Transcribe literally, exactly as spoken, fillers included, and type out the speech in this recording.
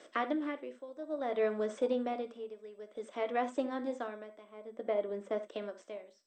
Adam had refolded the letter and was sitting meditatively with his head resting on his arm at the head of the bed when Seth came upstairs.